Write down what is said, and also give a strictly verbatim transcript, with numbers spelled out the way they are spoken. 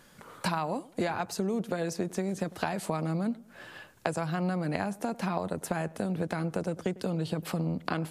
Tao, ja absolut, weil das Witzige ist, ich habe drei Vornamen. Also Hanna mein erster, Tao der zweite und Vedanta der dritte und ich habe von Anfang